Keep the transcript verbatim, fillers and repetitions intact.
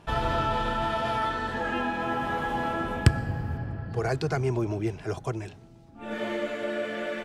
Por alto también voy muy bien, en los córners.